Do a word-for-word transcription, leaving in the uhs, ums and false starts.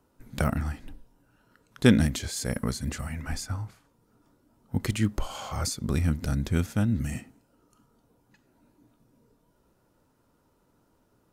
Darling, didn't I just say I was enjoying myself? What could you possibly have done to offend me?